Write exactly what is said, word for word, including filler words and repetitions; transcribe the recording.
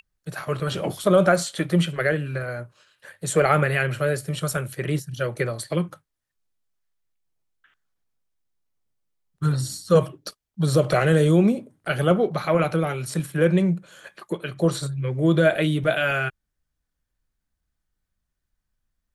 بتحاول تمشي، خصوصا لو انت عايز تمشي في مجال ال- سوق العمل، يعني مش عايز تمشي مثلا في الريسيرش او كده، اصلا لك. بالظبط بالظبط، يعني انا يومي اغلبه بحاول اعتمد على السيلف ليرنينج، الكورسز الموجوده اي بقى.